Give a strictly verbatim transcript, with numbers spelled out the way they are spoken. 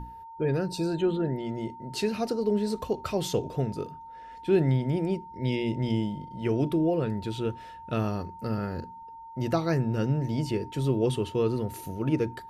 对，那其实就是你你其实它这个东西是靠靠手控制的，就是你你你你你油多了，你就是呃呃，你大概能理解，就是我所说的这种浮力的